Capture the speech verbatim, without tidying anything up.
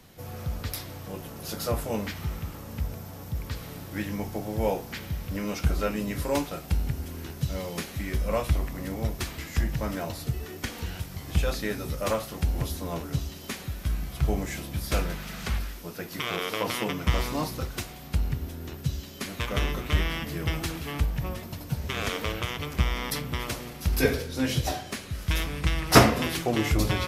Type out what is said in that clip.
Вот саксофон, видимо, побывал немножко за линией фронта, вот, и раструб у него чуть-чуть помялся. Сейчас я этот раструб восстановлю с помощью специальных вот таких вот фасонных оснасток. Я покажу, как я это делаю. Так, значит, с помощью вот этих